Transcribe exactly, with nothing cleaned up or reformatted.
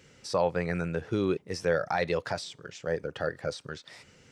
solving. And then the who is their ideal customers, right? Their target customers.